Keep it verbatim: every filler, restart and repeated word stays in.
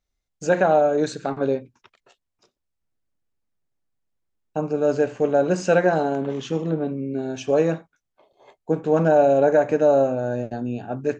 ازيك يا يوسف عامل ايه؟ الحمد لله زي الفل. أنا لسه راجع من الشغل من شوية. كنت وانا راجع كده، يعني عديت